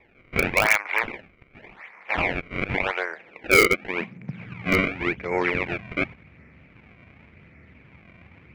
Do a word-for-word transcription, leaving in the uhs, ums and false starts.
Ramsey. One of their politically music-oriented